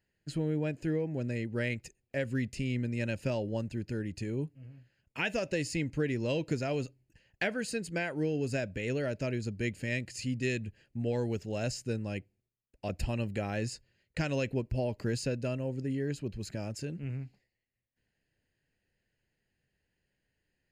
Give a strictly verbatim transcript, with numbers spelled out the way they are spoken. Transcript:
That's when we went through them, when they ranked every team in the N F L one through thirty-two. Mm-hmm. I thought they seemed pretty low because I was, ever since Matt Rule was at Baylor, I thought he was a big fan because he did more with less than like a ton of guys. Kind of like what Paul Chryst had done over the years with Wisconsin. Mm-hmm.